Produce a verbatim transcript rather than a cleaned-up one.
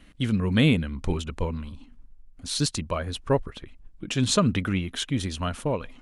Even Romayne imposed upon me, assisted by his property, which in some degree excuses my folly.